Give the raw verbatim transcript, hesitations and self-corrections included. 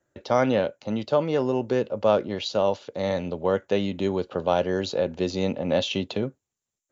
Tanya, can you tell me a little bit about yourself and the work that you do with providers at Vizient and S G two?